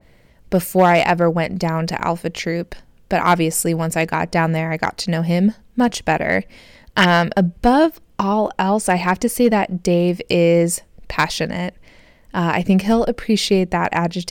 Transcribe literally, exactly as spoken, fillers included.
before I ever went down to Alpha Troop. But obviously, once I got down there, I got to know him much better. Um, above all else, I have to say that Dave is passionate. Uh, I think he'll appreciate that adjective